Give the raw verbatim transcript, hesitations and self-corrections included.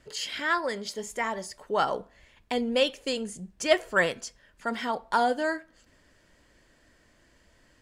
challenge the status quo and make things different from how other